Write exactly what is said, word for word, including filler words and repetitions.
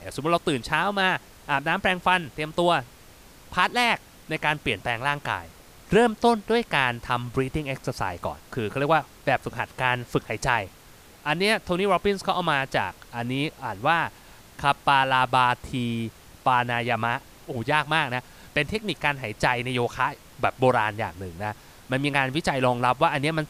สมมติเราตื่นเช้ามาอาบน้ำแปรงฟันเตรียมตัวพาร์ทแรกในการเปลี่ยนแปลงร่างกายเริ่มต้นด้วยการทำ breathing exercise ก่อนคือเขาเรียกว่าแบบฝึกหัดการฝึกหายใจอันนี้โทนี่โรบินส์เขาเอามาจากอันนี้อ่านว่าคาปาลาบาทีปานายามะโอ้ยากมากนะเป็นเทคนิคการหายใจในโยคะแบบโบราณอย่างหนึ่งนะมันมีงานวิจัยรองรับว่าอันนี้มัน